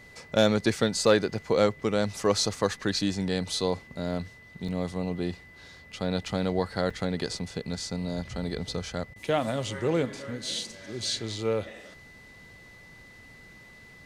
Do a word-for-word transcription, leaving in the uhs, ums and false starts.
Um, a different side that they put out, but um, for us, our first pre-season game, so um, you know everyone will be trying to trying to work hard, trying to get some fitness, and uh, trying to get themselves sharp. Carlton House is brilliant. It's this is. Uh,